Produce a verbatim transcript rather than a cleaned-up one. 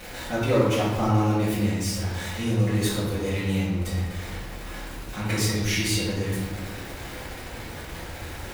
La pioggia appanna alla mia finestra e io non riesco a vedere niente, anche se riuscissi a vedere